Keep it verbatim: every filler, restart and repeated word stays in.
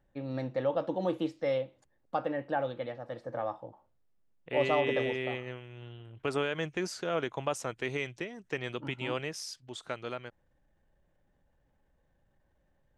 mente loca. ¿Tú cómo hiciste para tener claro que querías hacer este trabajo? ¿O es algo que te gusta? Em, pues obviamente es- hablé con bastante gente, teniendo Ujú. opiniones, buscando la